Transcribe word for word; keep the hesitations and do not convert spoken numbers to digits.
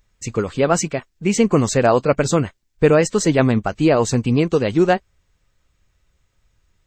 Psicología básica, dicen conocer a otra persona, pero a esto se llama empatía o sentimiento de ayuda.